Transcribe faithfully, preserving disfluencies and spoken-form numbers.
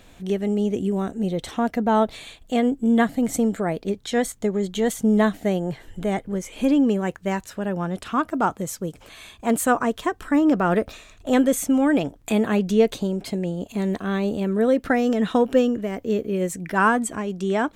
given me that you want me to talk about, and nothing seemed right. It just, there was just nothing that was hitting me like that's what I want to talk about this week. And so I kept praying about it, and this morning an idea came to me, and I am really praying and hoping that it is God's idea